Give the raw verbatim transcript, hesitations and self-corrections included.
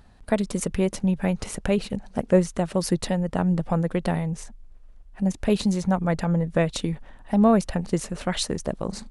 Predators appear to me by anticipation, like those devils who turn the damned upon the gridirons. And as patience is not my dominant virtue, I am always tempted to thrash those devils.